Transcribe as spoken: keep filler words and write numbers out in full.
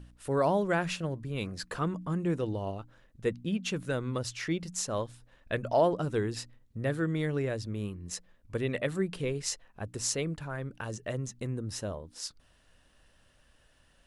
For all rational beings come under the law that each of them must treat itself and all others never merely as means, but in every case at the same time as ends in themselves.